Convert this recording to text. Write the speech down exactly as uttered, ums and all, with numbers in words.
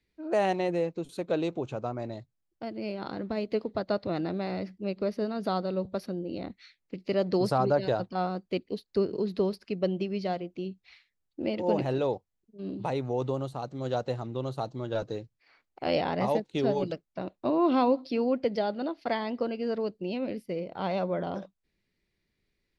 रहने दे, तुझसे कल ही पूछा था मैंने। अरे यार भाई, तेरे को पता तो है ना, मैं मेरे को ऐसे ना ज्यादा लोग पसंद नहीं है। फिर तेरा दोस्त भी ज्यादा जा रहा क्या? था, ते, उस दो, उस दोस्त की बंदी भी जा रही थी। मेरे को ओ नहीं हेलो। पसंद। हम्म। भाई वो दोनों साथ में हो जाते, हम दोनों साथ में हो जाते। अरे यार, ऐसा हाउ अच्छा नहीं क्यूट। लगता। ओ हाउ क्यूट, ज्यादा ना फ्रैंक होने की जरूरत नहीं है मेरे से, आया बड़ा।